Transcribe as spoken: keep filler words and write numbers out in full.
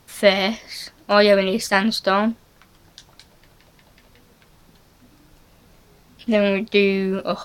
Fish. Oh yeah, we need sandstone. Then we do a